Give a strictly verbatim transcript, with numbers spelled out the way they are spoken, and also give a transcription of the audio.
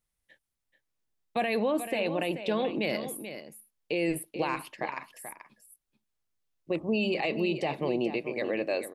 But I will but say I will what say, I don't, what miss, don't miss is, is laugh tracks. tracks. Like we, I, we definitely need to get rid of those.